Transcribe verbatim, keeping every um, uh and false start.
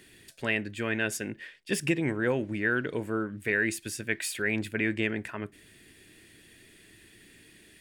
plan to join us and just getting real weird over very specific, strange video game and comic